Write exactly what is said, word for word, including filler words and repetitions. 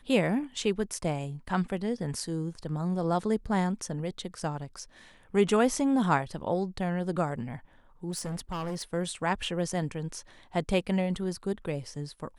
Here she would stay, comforted and soothed among the lovely plants and rich exotics, rejoicing the heart of old Turner the gardener, who since Polly's first rapturous entrance had taken her into his good graces for